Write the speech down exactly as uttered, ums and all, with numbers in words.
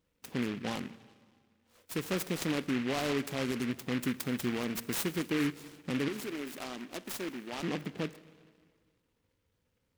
twenty-one. So the first question might be, why are we targeting twenty twenty-one specifically? And the reason is um, episode one of the podcast